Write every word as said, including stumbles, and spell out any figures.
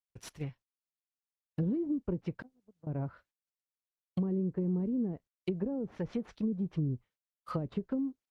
В детстве жизнь протекала во дворах. Маленькая Марина играла с соседскими детьми, Хачиком